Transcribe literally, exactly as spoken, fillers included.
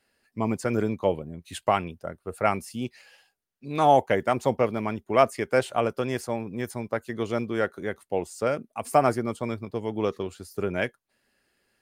Mamy ceny rynkowe, nie wiem, w Hiszpanii, tak, we Francji. No okej, okay, tam są pewne manipulacje też, ale to nie są, nie są takiego rzędu jak, jak w Polsce, a w Stanach Zjednoczonych no to w ogóle to już jest rynek.